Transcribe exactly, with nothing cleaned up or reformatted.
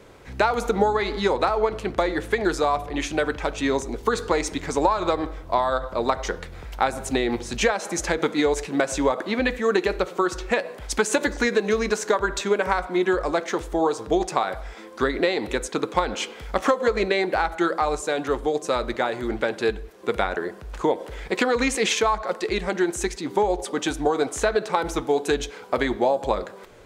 That was the moray eel. That one can bite your fingers off, and you should never touch eels in the first place because a lot of them are electric. As its name suggests, these type of eels can mess you up even if you were to get the first hit. Specifically the newly discovered two and a half meter Electrophorus volti. Great name, gets to the punch. Appropriately named after Alessandro Volta, the guy who invented the battery. Cool. It can release a shock up to eight hundred sixty volts, which is more than seven times the voltage of a wall plug.